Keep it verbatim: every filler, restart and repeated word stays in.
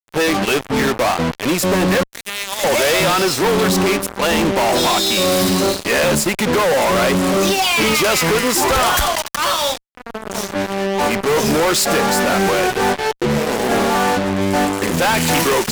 Pig lived nearby, and he spent every day all day on his roller skates playing ball hockey. Yes, he could go all right. He just couldn't stop. He broke more sticks that way. In fact, he broke